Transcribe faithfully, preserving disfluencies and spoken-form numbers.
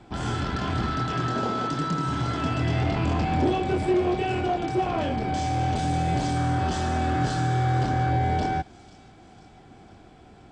Love to see you again another time.